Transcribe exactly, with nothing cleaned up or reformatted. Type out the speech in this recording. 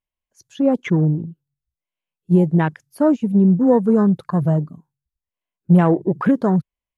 z przyjaciółmi. Jednak coś w nim było wyjątkowego. Miał ukrytą